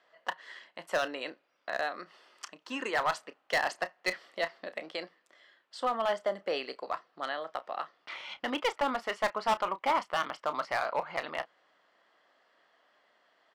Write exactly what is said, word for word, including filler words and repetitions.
että, että se on niin ähm, kirjavasti käästetty ja jotenkin suomalaisten peilikuva monella tapaa. No mites tämmöisessä, kun sä oot ollut käästäämässä tommosia ohjelmia,